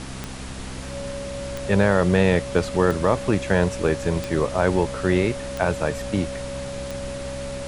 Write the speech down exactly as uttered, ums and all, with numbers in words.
In Aramaic, this word roughly translates into "I will create as I speak".